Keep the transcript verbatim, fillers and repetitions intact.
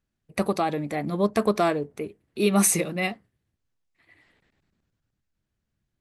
行ったことあるみたいな、登ったことあるって言いますよね。